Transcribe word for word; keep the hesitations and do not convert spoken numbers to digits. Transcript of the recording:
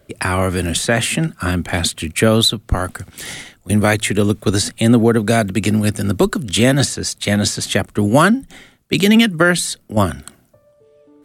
The Hour of Intercession. I'm Pastor Joseph Parker. We invite you to look with us in the Word of God to begin with in the book of Genesis, Genesis chapter one, beginning at verse one.